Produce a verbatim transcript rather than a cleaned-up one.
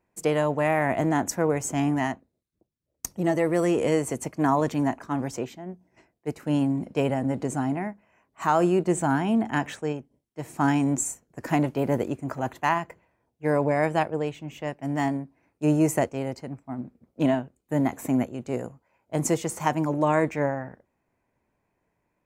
data aware, and that's where we're saying that, you know, there really is, it's acknowledging that conversation between data and the designer. How you design actually defines the kind of data that you can collect back. You're aware of that relationship, and then you use that data to inform, you know, the next thing that you do. And so it's just having a larger